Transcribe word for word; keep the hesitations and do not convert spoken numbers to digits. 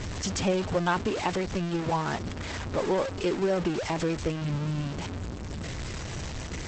to take will not be everything you want, but will, it will be everything you need.